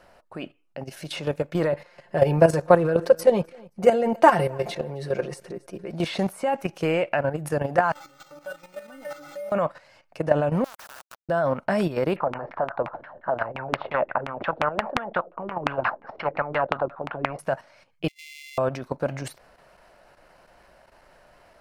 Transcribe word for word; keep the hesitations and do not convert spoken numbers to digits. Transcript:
qui è difficile capire eh, in base a quali valutazioni, di allentare invece le misure restrittive. Gli scienziati che analizzano i dati dicono che dalla down a ieri, quando è stato allora, invece annunciato un allentamento, nulla si è cambiato dal punto di vista epidemiologico per giustificare